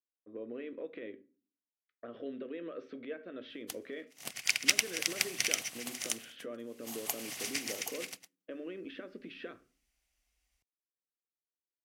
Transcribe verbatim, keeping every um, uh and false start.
ואומרים, אוקיי, אנחנו מדברים על סוגיית הנשים, אוקיי? מה זה, מה זה אישה? נגיד כאן שואלים אותם באותם מצבים והכל, הם אומרים, אישה זאת אישה.